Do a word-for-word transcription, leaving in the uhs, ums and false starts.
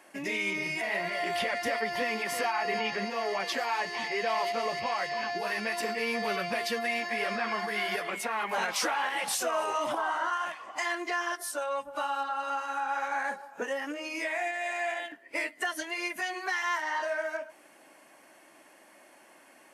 You kept everything inside, and even though I tried, it all fell apart. What it meant to me will eventually be a memory of a time when I, I tried so hard and got so far, but in the end, it doesn't even matter.